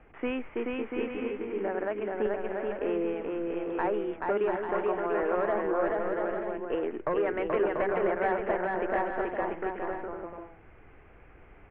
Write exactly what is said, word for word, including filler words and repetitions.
Sí, sí, sí, sí, sí, sí, la verdad que la verdad que sí. Eh, eh, hay historias muy conmovedoras, eh, obviamente los grandes de raza en este caso.